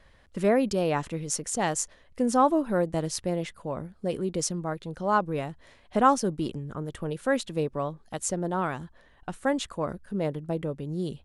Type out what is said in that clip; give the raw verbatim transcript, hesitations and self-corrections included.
The very day after his success, Gonzalvo heard that a Spanish corps, lately disembarked in Calabria, had also beaten, on the twenty-first of April, at Seminara, a French corps commanded by d'Aubigny.